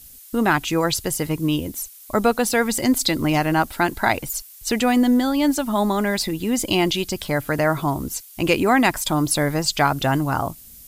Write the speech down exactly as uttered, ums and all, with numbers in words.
who match your specific needs, or book a service instantly at an upfront price. So join the millions of homeowners who use Angie to care for their homes and get your next home service job done well.